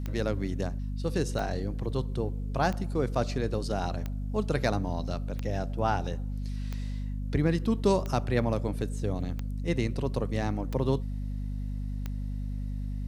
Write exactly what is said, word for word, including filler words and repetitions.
Via la guida. Sofia è un prodotto pratico e facile da usare, oltre che alla moda, perché è attuale. Prima di tutto apriamo la confezione e dentro troviamo il prodotto